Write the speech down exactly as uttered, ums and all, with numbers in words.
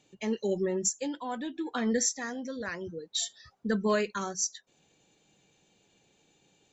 and omens in order to understand the language, the boy asked.